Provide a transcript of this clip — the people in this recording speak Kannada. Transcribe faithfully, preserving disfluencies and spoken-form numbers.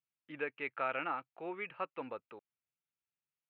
ಇದಕ್ಕೆ ಕಾರಣ ಕೋವಿಡ್ ಹತ್ತೊಂಬತ್ತು.